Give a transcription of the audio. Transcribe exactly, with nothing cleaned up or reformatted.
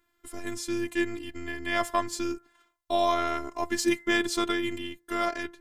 fra hans side igen i den nære fremtid. Og, og hvis ikke, hvad er det så, der egentlig gør, at